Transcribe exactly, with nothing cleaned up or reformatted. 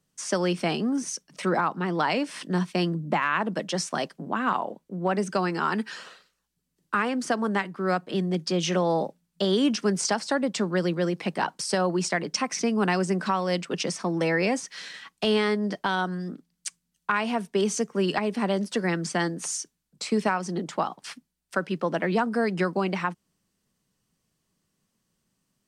silly things throughout my life, nothing bad, but just like, wow, what is going on? I am someone that grew up in the digital age when stuff started to really, really pick up. So we started texting when I was in college, which is hilarious. And um, I have basically, I've had Instagram since two thousand twelve. For people that are younger, you're going to have